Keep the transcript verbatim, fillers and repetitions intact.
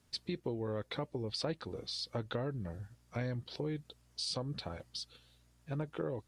These people were a couple of cyclists, a gardener I employed sometimes, and a girl